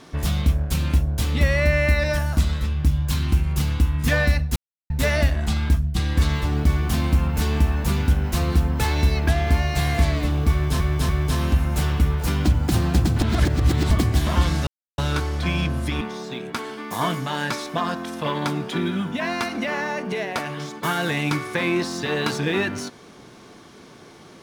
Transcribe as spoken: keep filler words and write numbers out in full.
Yeah, yeah, yeah. Baby. On the T V, see, on my smartphone too. Yeah, yeah, yeah. Smiling faces, it's